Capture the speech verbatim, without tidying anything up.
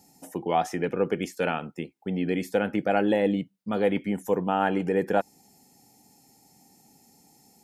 quasi dei propri ristoranti, quindi dei ristoranti paralleli magari più informali, delle tra